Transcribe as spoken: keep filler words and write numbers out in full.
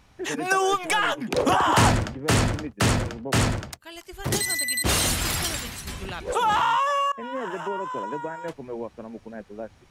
Νούγκαν! Καλέ, τι φαντάσματα και τι φαντάσματα έχεις στο λάπη σου. Ε, ναι, δεν μπορώ τώρα. Δεν το ανέχομαι εγώ αυτό να μου κουνάει το δάχτυλο.